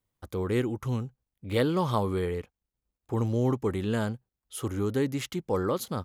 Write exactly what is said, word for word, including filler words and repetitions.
फांतोडेर उठून गेल्लों हांव वेळेर, पूण मोड पडिल्ल्यान सुर्योदय दिश्टी पडलोच ना.